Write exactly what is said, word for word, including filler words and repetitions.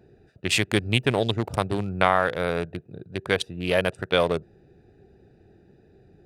Dus je kunt niet een onderzoek gaan doen naar, eh, de de kwestie die jij net vertelde.